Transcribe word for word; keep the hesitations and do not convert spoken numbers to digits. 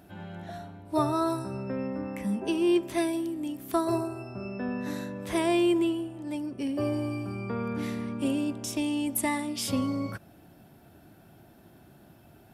我可以陪你疯，陪你淋雨，一起在星空。